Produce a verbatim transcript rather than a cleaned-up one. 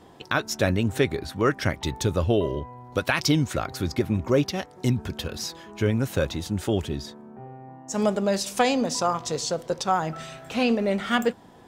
Outstanding figures were attracted to the hall, but that influx was given greater impetus during the thirties and forties. Some of the most famous artists of the time came and inhabited